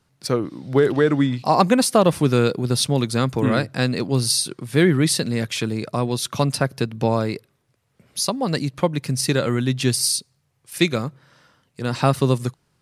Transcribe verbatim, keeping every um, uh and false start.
So where where do we? I'm going to start off with a with a small example, mm. right? And it was very recently, actually. I was contacted by someone that you'd probably consider a religious figure, you know, Hafiz of the